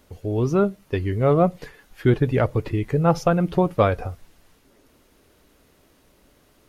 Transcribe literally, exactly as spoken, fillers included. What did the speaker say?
Brose, der Jüngere, führte die Apotheke nach seinem Tod weiter.